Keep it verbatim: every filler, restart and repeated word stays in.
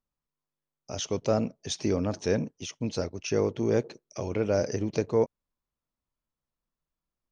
Askotan ez dio onartzen hizkuntza gutxiagotuek aurrera eruteko